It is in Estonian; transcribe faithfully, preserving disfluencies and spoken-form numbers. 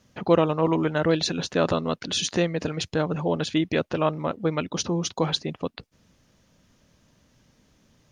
Korral on oluline roll sellest teada andvatel süsteemidel, mis peavad hoones viibijatele andma võimalikust ohust kohest infot.